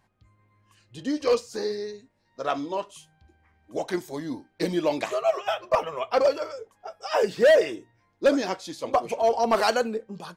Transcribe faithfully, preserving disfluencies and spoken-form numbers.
Did you just say that I'm not working for you any longer? No, no, no, no, no. I, I, I, hey, let me ask you some questions. Oh, oh my God,